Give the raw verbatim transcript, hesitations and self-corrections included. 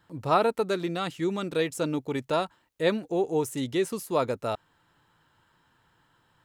ಭಾರತದಲ್ಲಿನ human rights ಅನ್ನು ಕುರಿತ ಎಮ್ಒಒಸಿ ಗೆ ಸುಸ್ವಾಗತ.